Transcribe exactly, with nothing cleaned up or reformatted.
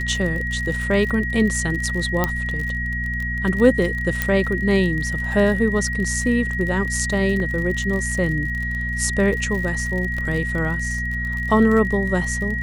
church the fragrant incense was wafted, and with it the fragrant names of her who was conceived without stain of original sin. Spiritual vessel, pray for us. Honourable vessel,